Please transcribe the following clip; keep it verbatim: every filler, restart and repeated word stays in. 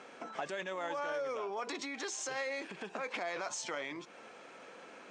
I don't know where Whoa, I was going with that. What did you just say? Okay, that's strange.